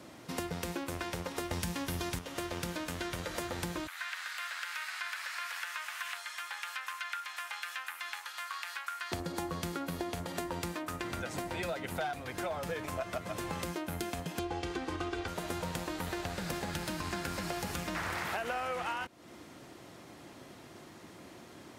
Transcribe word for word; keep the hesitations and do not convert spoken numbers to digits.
Doesn't feel like a family car, baby. Hello and